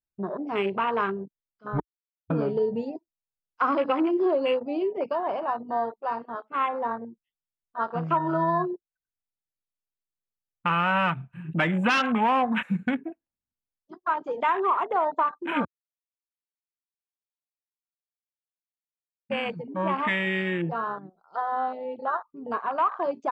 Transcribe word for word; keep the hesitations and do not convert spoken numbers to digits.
Mỗi ngày ba lần, còn người lần. lười biếng ờ, có những người lười biếng thì có thể là một lần hoặc hai lần, hoặc là không luôn. À, đánh răng, đúng không? Nhưng mà chị đang hỏi đồ vật mà. Kê, chính xác. Ô kê. Trời ơi, lót nã lót hơi chậm